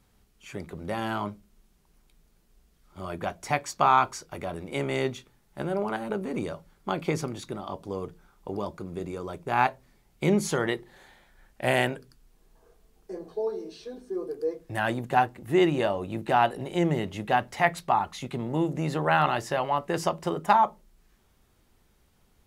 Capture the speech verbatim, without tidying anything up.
Shrink them down. Oh, I've got text box, I got an image, and then I want to add a video. In my case, I'm just going to upload a welcome video like that, insert it, and employees should feel that they... Now you've got video, you've got an image, you've got text box. You can move these around. I say I want this up to the top.